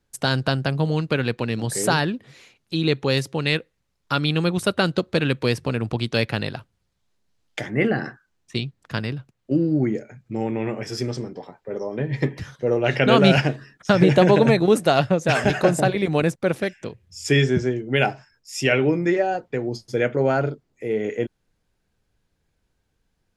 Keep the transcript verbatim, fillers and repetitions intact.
tan, tan, tan común, pero le ponemos Ok. sal y le puedes poner, a mí no me gusta tanto, pero le puedes poner un poquito de canela. Canela. Sí, canela. Uy, no, no, no, eso sí no se me antoja, perdón, ¿eh? Pero la No, a mí, canela. a mí tampoco me gusta. O sea, a mí con sal y limón es perfecto. Sí, sí, sí. Mira, si algún día te gustaría probar eh,